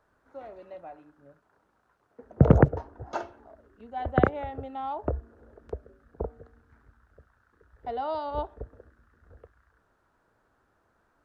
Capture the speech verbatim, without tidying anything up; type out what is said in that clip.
Sorry, will never leave me. You guys are hearing me now? Hello?